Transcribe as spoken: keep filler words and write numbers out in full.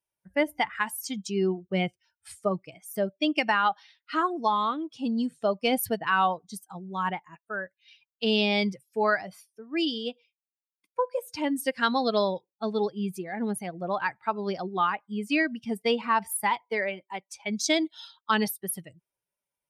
surface that has to do with focus. So think about how long can you focus without just a lot of effort. And for a three, focus tends to come a little, a little easier. I don't want to say a little, probably a lot easier because they have set their attention on a specific